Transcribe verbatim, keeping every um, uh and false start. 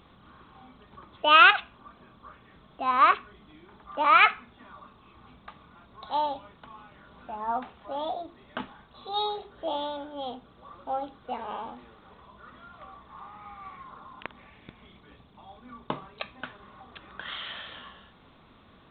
Da. Da. Da. A selfie. She's singing a song.